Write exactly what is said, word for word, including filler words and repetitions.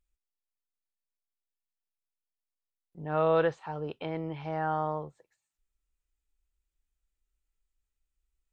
Notice how the inhales